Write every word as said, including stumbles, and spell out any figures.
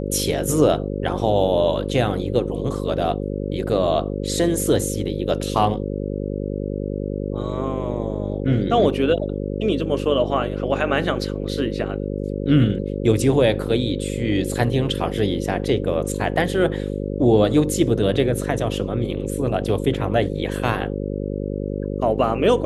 茄子，然后这样一个融合的一个深色系的一个汤。哦，嗯，但我觉得听你这么说的话，我还蛮想尝试一下的。嗯，有机会可以去餐厅尝试一下这个菜，但是我又记不得这个菜叫什么名字了，就非常的遗憾。好吧，没有关系。